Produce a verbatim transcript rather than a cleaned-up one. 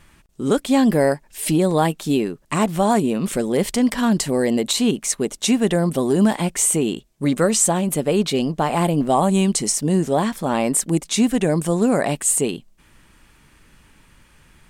Look younger, feel like you. Add volume for lift and contour in the cheeks with Juvederm Voluma X C. Reverse signs of aging by adding volume to smooth laugh lines with Juvederm Volure X C.